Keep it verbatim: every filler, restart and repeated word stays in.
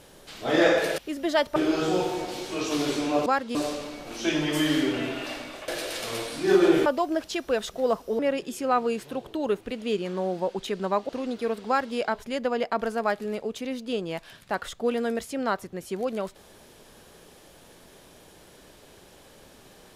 Избежать гвардии. Подобных ЧП в школах, умеры и силовые структуры. В преддверии нового учебного года сотрудники Росгвардии обследовали образовательные учреждения. Так, в школе номер семнадцать на сегодня